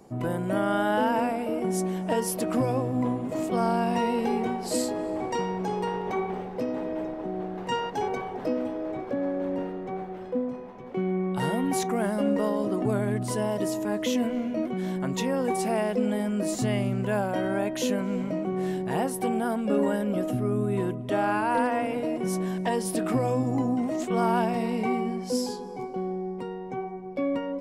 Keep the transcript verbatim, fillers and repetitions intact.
Open eyes as the crow flies. Unscramble the word satisfaction until it's heading in the same direction as the number when you're through your dies. As the crow flies.